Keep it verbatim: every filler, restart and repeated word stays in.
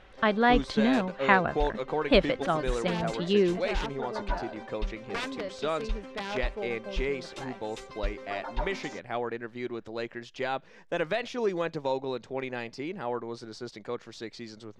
I'd like to know, uh, however, quote, if it's all the same to you. He wants to continue coaching his two sons, Jet and Jace, who both play at Michigan. Howard interviewed with the Lakers job that eventually went to Vogel in twenty nineteen. Howard was an assistant coach for six seasons with